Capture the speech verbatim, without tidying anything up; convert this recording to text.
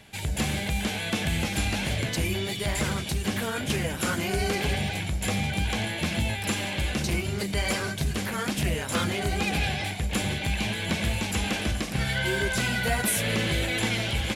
Take me down to the country, honey. Take me down to the country, honey. It'll take that sweet